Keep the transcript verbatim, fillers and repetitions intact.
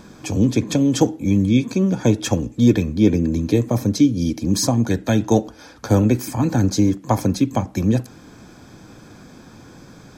總值增速原已經係從二零二零年嘅百分之二點三嘅低谷，強力反彈至百分之八點一。